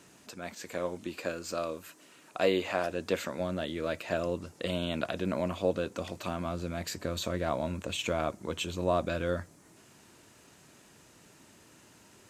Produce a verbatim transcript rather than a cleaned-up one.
to Mexico because of I had a different one that you like held, and I didn't want to hold it the whole time I was in Mexico, so I got one with a strap, which is a lot better.